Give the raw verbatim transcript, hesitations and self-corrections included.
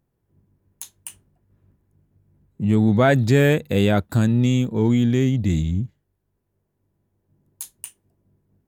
Yorùbá jẹ́ ẹ̀yà kan ní orílẹ̀-èdè yìí.